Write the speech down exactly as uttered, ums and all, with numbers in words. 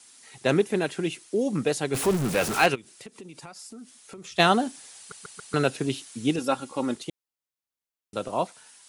damit wir natürlich oben besser gefunden werden. Also tippt in die Tasten, fünf Sterne, kann dann natürlich jede Sache kommentieren da drauf.